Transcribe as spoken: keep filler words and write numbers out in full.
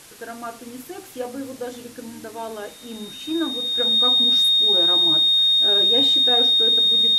Этот аромат унисекс, я бы его даже рекомендовала и мужчинам, вот прям как мужской аромат. Я считаю, что это будет